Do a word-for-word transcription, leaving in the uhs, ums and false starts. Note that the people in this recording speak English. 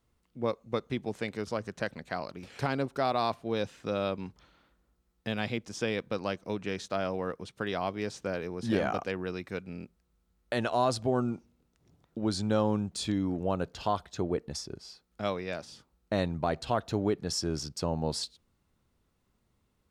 what what people think is like a technicality. Kind of got off with, um, and I hate to say it, but like O J style, where it was pretty obvious that it was him, yeah. but they really couldn't. And Osborne was known to want to talk to witnesses. Oh, yes. And by talk to witnesses, it's almost